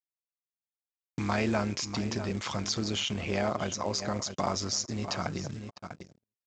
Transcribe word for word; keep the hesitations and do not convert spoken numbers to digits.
Mailand diente dem französischen Heer als Ausgangsbasis in Italien.